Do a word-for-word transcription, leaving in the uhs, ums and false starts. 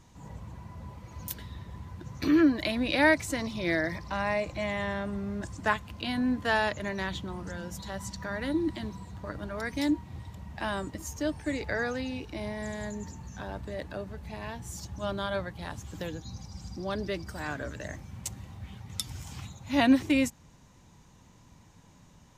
Amy Erickson here. I am back in the International Rose Test Garden in Portland, Oregon. Um, it's still pretty early and a bit overcast. Well, not overcast, but there's a, one big cloud over there. And these